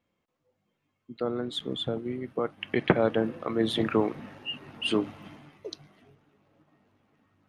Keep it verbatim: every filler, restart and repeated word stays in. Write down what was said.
The lens was heavy, but it had an amazing zoom.